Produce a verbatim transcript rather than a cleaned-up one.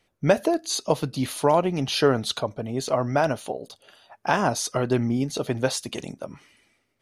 Methods of defrauding insurance companies are manifold, as are the means of investigating them.